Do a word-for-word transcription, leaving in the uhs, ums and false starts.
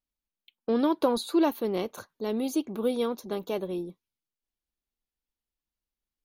On entend sous la fenêtre la musique bruyante d'un quadrille.